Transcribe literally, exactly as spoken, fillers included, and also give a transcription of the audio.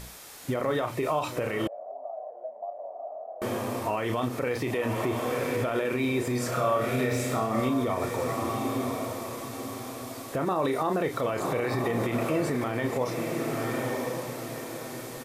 ja rojahti ahterille. Aivan presidentti Valéry Giscard d'Estaingin jalkoihin. Tämä oli amerikkalaispresidentin ensimmäinen kosketus.